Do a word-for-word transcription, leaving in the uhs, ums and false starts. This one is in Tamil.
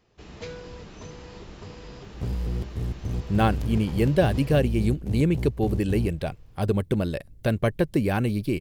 நான் இனி எந்த அதிகாரியையும் நியமிக்கப் போவதில்லை என்றான் அது மட்டுமல்ல தன் பட்டத்து யானையையே.